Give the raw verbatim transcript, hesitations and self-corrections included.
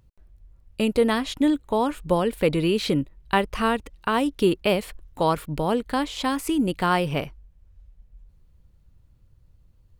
International korfball federation अर्थात आई के F korfball का शासी निकाय है।